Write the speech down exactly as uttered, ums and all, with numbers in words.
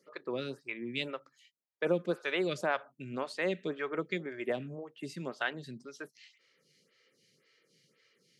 que tú vas a seguir viviendo. Pero pues te digo, o sea, no sé, pues yo creo que viviría muchísimos años, entonces